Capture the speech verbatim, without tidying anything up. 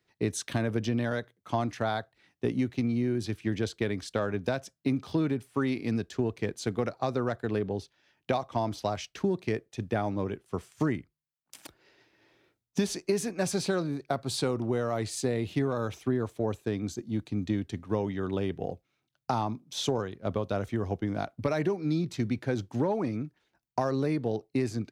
It's kind of a generic contract that you can use if you're just getting started. That's included free in the toolkit. So go to otherrecordlabels.com slash toolkit to download it for free. This isn't necessarily the episode where I say, here are three or four things that you can do to grow your label. Um, sorry about that if you were hoping that. But I don't need to, because growing our label isn't